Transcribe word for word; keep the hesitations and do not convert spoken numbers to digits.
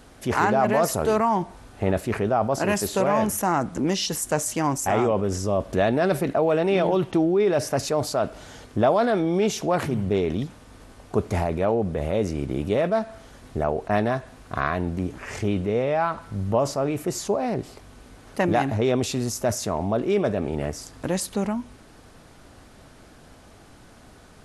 في خداع بصري. ريستوران. هنا في خداع بصري في السؤال. ريستوران سعد مش استاسيون سعد. ايوه بالظبط، لان انا في الاولانيه مم. قلت ويلا استاسيون سعد. لو انا مش واخد بالي كنت هجاوب بهذه الاجابه لو انا عندي خداع بصري في السؤال. تمام. لا هي مش استاسيون، امال ايه مدام ايناس؟ ريستوران.